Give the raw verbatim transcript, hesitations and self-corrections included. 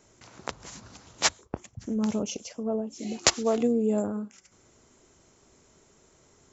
морочить хвала тебя хвалю я